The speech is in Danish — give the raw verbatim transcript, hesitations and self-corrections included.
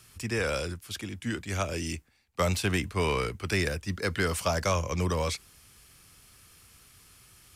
de der forskellige dyr, de har i børne-tv på, på D R, de bliver frækkere, og nu er der også